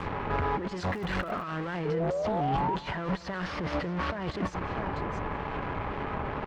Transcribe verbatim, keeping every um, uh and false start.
which is good for our rise in the sea, which helps our system fight its